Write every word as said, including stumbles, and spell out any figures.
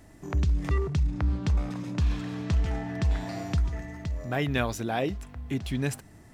Miners Light est une